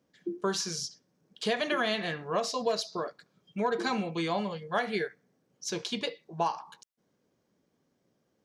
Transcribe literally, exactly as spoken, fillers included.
versus Kevin Durant and Russell Westbrook. More to come will be only right here, so keep it locked.